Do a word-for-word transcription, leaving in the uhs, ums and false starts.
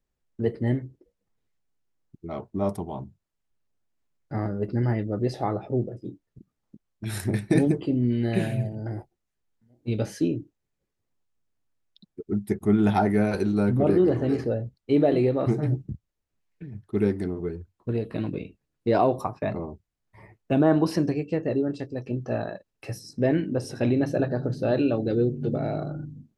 فيتنام. لا لا طبعا. اه فيتنام هيبقى بيصحوا على حروب اكيد. ممكن آه يبقى الصين. قلت كل حاجة إلا كوريا برضه ده ثاني الجنوبية. سؤال، ايه بقى الاجابه اصلا؟ كوريا الجنوبية. كوريا الجنوبيه. هي اوقع فعلا. اه. تمام، بص انت كده كده تقريبا شكلك انت كسبان، بس خليني اسالك اخر سؤال، لو جاوبته بقى